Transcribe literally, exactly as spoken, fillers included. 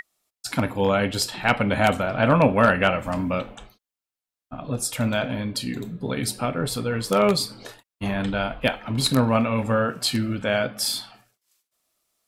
It's kind of cool. I just happen to have that. I don't know where I got it from, but uh, let's turn that into blaze powder. So there's those. And uh, yeah, I'm just going to run over to that